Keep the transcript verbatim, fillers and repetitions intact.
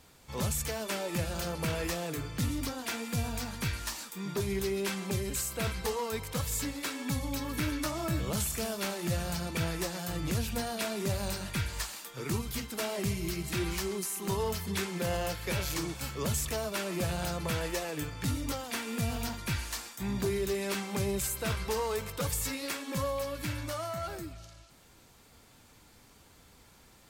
Ласковая моя любимая, были мы с тобой, кто всему виной. Ласковая моя нежная, руки твои держу, слов не нахожу. Ласковая моя любимая, были мы с тобой, кто всему виной.